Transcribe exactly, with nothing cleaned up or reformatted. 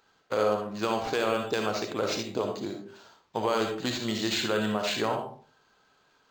euh, disons, faire un thème assez classique. Donc, euh, on va plus miser sur l'animation.